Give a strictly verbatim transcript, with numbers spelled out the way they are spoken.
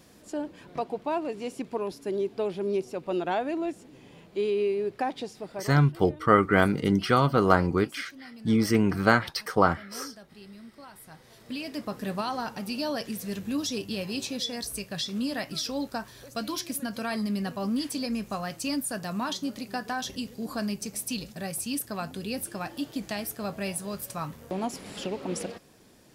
Покупала здесь и просто не тоже мне все понравилось. Sample program in Java language using that class. Пледы, покрывала, одеяло из верблюжьей и овечьей шерсти, кашемира и шелка, подушки с натуральными наполнителями, полотенца, домашний трикотаж и кухонный текстиль российского, турецкого и китайского производства. У нас в широком